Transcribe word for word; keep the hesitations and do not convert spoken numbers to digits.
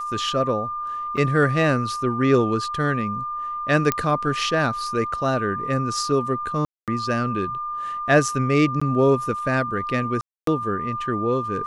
the shuttle. In her hands the reel was turning, and the copper shafts they clattered, and the silver cone resounded, as the maiden wove the fabric, and with silver interwove it.